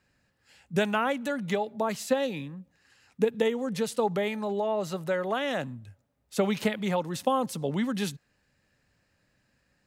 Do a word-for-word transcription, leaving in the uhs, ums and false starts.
denied their guilt by saying that they were just obeying the laws of their land, so we can't be held responsible. We were just